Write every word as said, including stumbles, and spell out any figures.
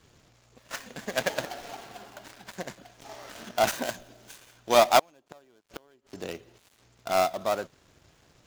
uh, well, I want to tell you a story today uh, about a